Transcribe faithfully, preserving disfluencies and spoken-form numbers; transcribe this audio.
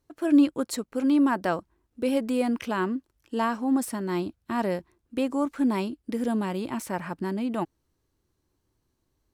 फोरनि उत्सबफोरनि मादाव बेहदीएनख्लाम, लाह' मोसानाय आरो बेगर फोनाय दोहोरोमारि आसार हाबनानै दं।